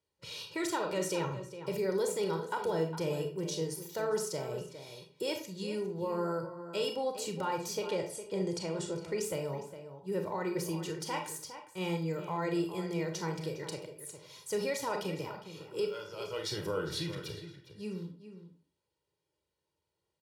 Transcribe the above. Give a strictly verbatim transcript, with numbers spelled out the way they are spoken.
Here's how it goes down. If you're listening on upload date, which is Thursday, if you were able to buy tickets in the Taylor Swift presale, you have already received your text and you're already in there trying to get your tickets. So here's how it came down. If, I thought you said you've already received your ticket. You, you